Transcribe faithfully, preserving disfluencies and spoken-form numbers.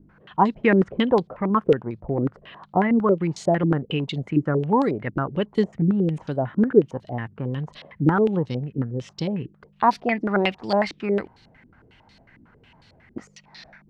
I P R's Kendall Crawford reports Iowa resettlement agencies are worried about what this means for the hundreds of Afghans now living in the state. Afghans arrived last year